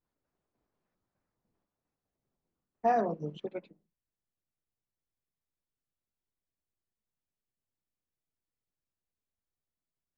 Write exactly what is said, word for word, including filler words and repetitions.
হ্যাঁ বন্ধু, সেটা ঠিক।